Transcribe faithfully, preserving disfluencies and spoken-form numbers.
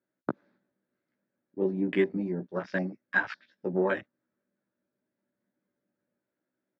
"Will you give me your blessing?" asked the boy.